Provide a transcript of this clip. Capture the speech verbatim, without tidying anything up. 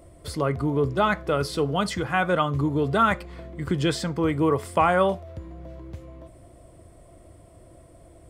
like Google Doc does. So once you have it on Google Doc, you could just simply go to File,